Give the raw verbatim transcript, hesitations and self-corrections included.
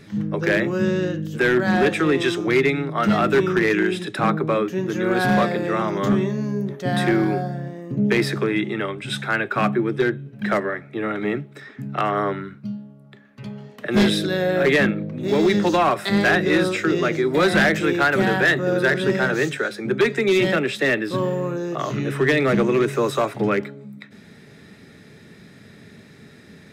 Okay? They're literally just waiting on other creators to talk about the newest fucking drama to basically, you know, just kind of copy what they're covering. You know what I mean? Um, and there's, again, what we pulled off, that is true. Like, it was actually kind of an event. It was actually kind of interesting. The big thing you need to understand is, um, if we're getting, like, a little bit philosophical, like,